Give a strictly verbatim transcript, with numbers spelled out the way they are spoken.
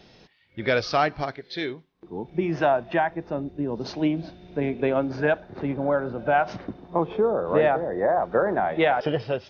You've got a side pocket too. Cool. These uh, jackets on, you know, the sleeves, they they unzip so you can wear it as a vest. Oh sure, right yeah. there. Yeah, very nice. Yeah. So this is